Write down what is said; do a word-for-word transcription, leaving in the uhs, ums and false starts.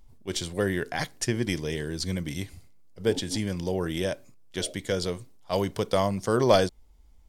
which is where your activity layer is going to be. I bet you it's even lower yet, just because of how we put down fertilizer.